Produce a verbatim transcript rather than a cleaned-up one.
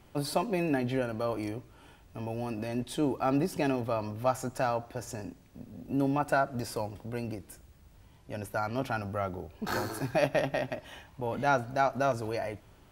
There's something Nigerian about you, number one. Then two, I'm this kind of um, versatile person. No matter the song, bring it. You understand? I'm not trying to brag, but, but that's, that, that's the way I